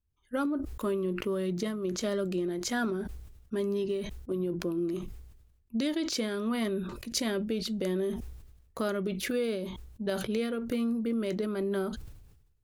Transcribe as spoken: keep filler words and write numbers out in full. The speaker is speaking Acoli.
romo konyo twoyo jami calo gin acama ma nyige onyo bongi. Diki ceng angwen ki ceng abic bene kot obicwe dok lyero piny bimede manok.